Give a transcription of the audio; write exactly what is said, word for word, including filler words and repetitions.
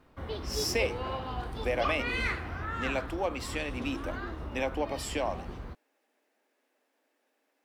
Se veramente nella tua missione di vita, nella tua passione,